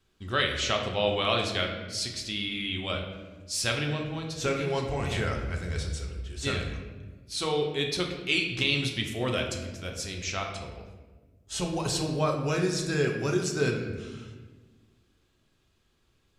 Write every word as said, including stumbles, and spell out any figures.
Great. Shot the ball well. He's got sixty, what, seventy-one points? seventy-one points, yeah. I think I said seventy-two. seventy-one. Yeah. So it took eight games before that to get to that same shot total. So what? So what? What is the? What is the?